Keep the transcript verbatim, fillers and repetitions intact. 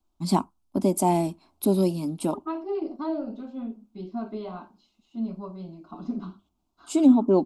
想想，我得再做做研究。还可以，还有就是比特币啊，虚拟货币，你考虑吗？虚拟货币我